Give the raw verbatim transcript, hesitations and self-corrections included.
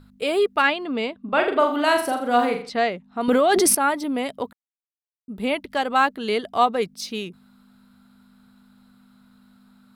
एहि पानिमे बड्ड बगुला सब रहैत छै, हम रोज साँझमे ओकरा भेंट करबाक लेल अबैत छी।